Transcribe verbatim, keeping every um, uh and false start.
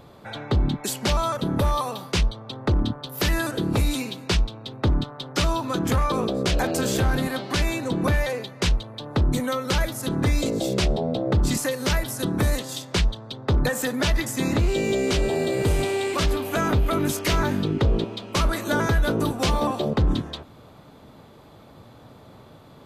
It's wall to wall, feel the heat through my drawers. I told shawty to bring the wave. You know life's a beach. She said life's a bitch. That's it, Magic City. Watch them fly from the sky while we line up the wall.